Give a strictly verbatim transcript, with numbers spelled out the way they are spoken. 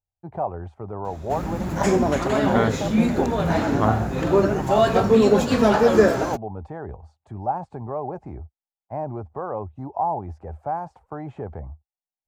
colors for their award-winning durable materials to last and grow with you. And with Burrow, you always get fast, free shipping.